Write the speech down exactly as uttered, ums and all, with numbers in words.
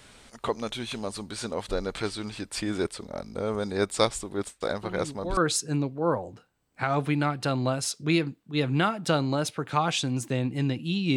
Kommt natürlich immer so ein bisschen auf deine persönliche Zielsetzung an, ne? Wenn du jetzt sagst, du willst einfach erstmal worse in the world. How have we not done less? We have we have not done less precautions than in the E